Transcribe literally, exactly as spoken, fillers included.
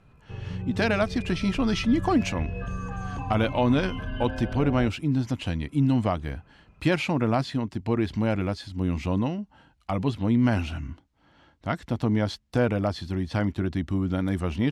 I te relacje wcześniejsze, one się nie kończą, ale one od tej pory mają już inne znaczenie, inną wagę. Pierwszą relacją od tej pory jest moja relacja z moją żoną albo z moim mężem. Tak? Natomiast te relacje z rodzicami, które tutaj były najważniejsze,